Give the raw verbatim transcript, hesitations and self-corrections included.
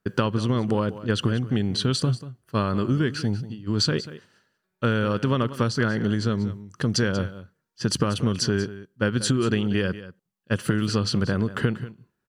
Der var på et tidspunkt, hvor jeg skulle hente min søster fra noget udveksling i U S A. Øh, og det var nok første gang, jeg ligesom kom til at sætte spørgsmål til, hvad betyder det egentlig at, at føle sig som et andet køn?